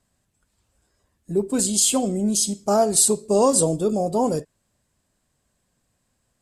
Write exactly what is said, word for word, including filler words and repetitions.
L'opposition municipale s'oppose en demandant la